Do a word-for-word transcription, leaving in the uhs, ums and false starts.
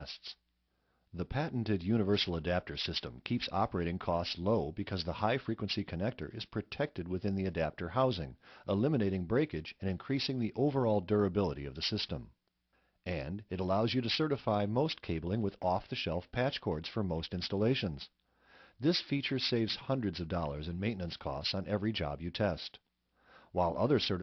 The patented universal adapter system keeps operating costs low because the high-frequency connector is protected within the adapter housing, eliminating breakage and increasing the overall durability of the system. And it allows you to certify most cabling with off-the-shelf patch cords for most installations. This feature saves hundreds of dollars in maintenance costs on every job you test. While other certifications